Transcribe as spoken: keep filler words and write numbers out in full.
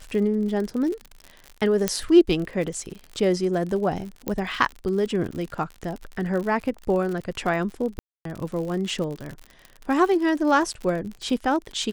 afternoon, gentlemen." And with a sweeping courtesy, Josie led the way, with her hat belligerently cocked up, and her racket borne like a triumphal banner over one shoulder. For having heard the last word, she felt that she